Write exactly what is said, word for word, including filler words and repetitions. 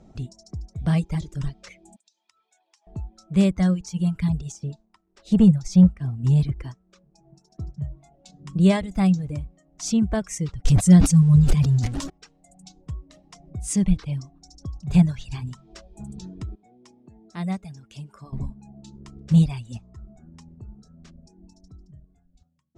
理バイタルトラック。データを一元管理し、日々の進化を見える化。リアルタイムで心拍数と血圧をモニタリング。すべてを手のひらに。あなたの健康を未来へ。